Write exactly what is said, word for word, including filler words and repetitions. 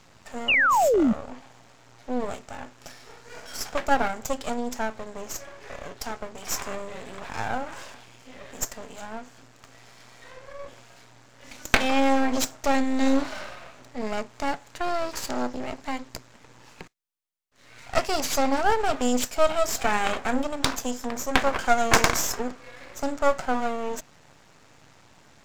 So, ooh, like that. Just put that on. Take any top and base, uh, top or base coat you have. Base coat you have. And we're just gonna let that dry, so I'll be right back. Okay, so now that my base coat has dried, I'm gonna be taking simple colors, simple colors,